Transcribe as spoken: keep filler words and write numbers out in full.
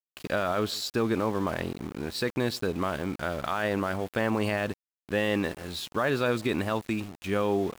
uh, I was still getting over my sickness that my uh, I and my whole family had. Then, as right as I was getting healthy, Joe